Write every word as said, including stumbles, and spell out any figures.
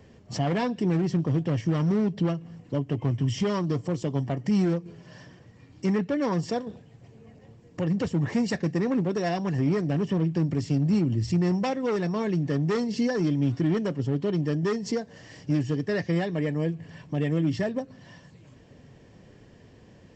Sabrán que me dice un concepto de ayuda mutua, de autoconstrucción, de esfuerzo compartido. En el plano avanzar por distintas urgencias que tenemos, lo importante es que hagamos las viviendas, no es un requisito imprescindible. Sin embargo, de la mano de la Intendencia y del Ministerio de Vivienda, pero sobre todo de la Intendencia y de su secretaria general, María Noel, María Noel Villalba,